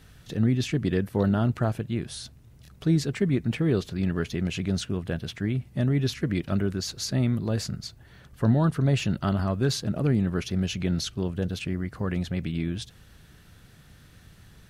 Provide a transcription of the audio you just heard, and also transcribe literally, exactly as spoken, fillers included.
and redistributed for nonprofit use. Please attribute materials to the University of Michigan School of Dentistry and redistribute under this same license. For more information on how this and other University of Michigan School of Dentistry recordings may be used,